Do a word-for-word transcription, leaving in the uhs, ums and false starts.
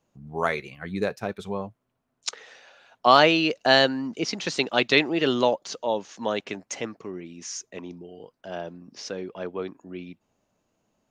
writing. Are you that type as well? I um it's interesting. I don't read a lot of my contemporaries anymore. Um so I won't read